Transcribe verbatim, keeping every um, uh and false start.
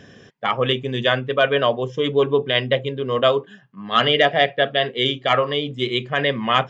তাহলেই কিন্তু জানতে পারবেন। অবশ্যই বলবো প্ল্যানটা কিন্তু নো ডাউট মানে রাখা একটা প্ল্যান, এই কারণেই যে এখানে মাত্র